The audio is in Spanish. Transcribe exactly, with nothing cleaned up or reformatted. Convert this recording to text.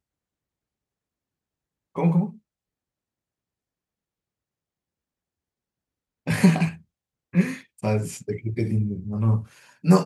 ¿Cómo, cómo? ¿Sabes? De qué lindo. No, no. No,